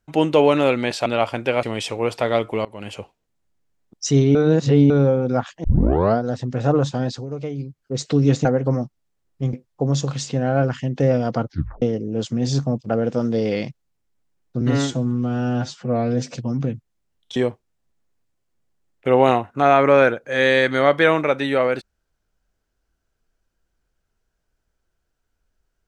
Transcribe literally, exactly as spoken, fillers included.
Un punto bueno del Mesa, donde la gente gasta y seguro está calculado con eso. Sí, sí, la gen- las empresas lo saben. Seguro que hay estudios de ver cómo, en cómo sugestionar a la gente a partir de los meses, como para ver dónde, dónde Mm, son más probables que compren. tío. Pero bueno, nada, brother. Eh, me voy a pirar un ratillo a ver